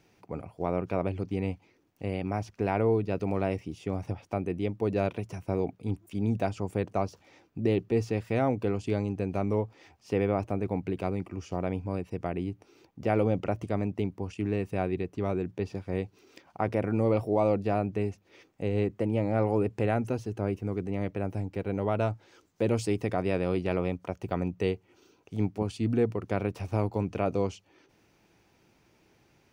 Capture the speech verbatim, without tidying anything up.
bueno, el jugador cada vez lo tiene eh, más claro, ya tomó la decisión hace bastante tiempo, ya ha rechazado infinitas ofertas del P S G, aunque lo sigan intentando, se ve bastante complicado, incluso ahora mismo desde París ya lo ven prácticamente imposible desde la directiva del P S G a que renueve el jugador. Ya antes eh, tenían algo de esperanzas, se estaba diciendo que tenían esperanzas en que renovara, pero se dice que a día de hoy ya lo ven prácticamente imposible porque ha rechazado contratos